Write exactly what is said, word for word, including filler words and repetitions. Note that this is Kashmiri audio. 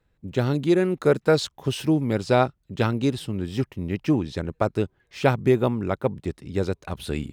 جہانگیرن کٔر تس خسرو مرزا جہانگیر سُنٛد زیُٹھ نیٚچُو زینہِ پتہٕ شاہ بیگم لقب دِتھ یزتھ افضٲیی۔